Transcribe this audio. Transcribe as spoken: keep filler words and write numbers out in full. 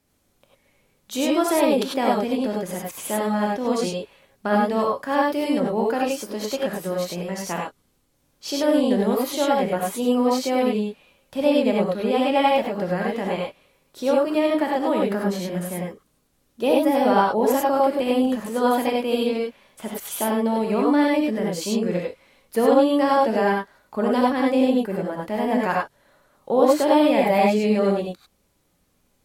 じゅうごさいでギターを手に取ったさつきさんは当時、バンドカートゥーンのボーカリストとして活動していました。シドニーのノースショアでバスキングをしており、テレビでも取り上げられたことがあるため、記憶にある方もいるかもしれません。現在は大阪を拠点に活動されているさつきさんのよんまいめとなるシングル、ゾーニングアウトがコロナパンデミックの真っ只中、オーストラリア在住の